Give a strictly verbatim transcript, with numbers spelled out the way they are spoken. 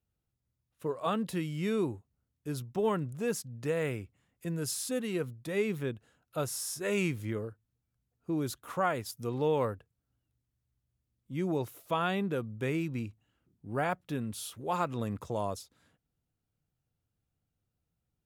For unto you is born this day in the city of David a Savior, who is Christ the Lord. You will find a baby wrapped in swaddling cloths